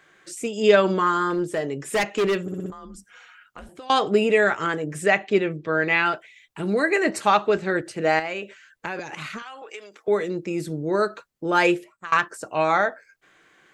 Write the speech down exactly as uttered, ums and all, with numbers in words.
C E O moms and executive moms, a thought leader on executive burnout. And we're going to talk with her today about how important these work-life hacks are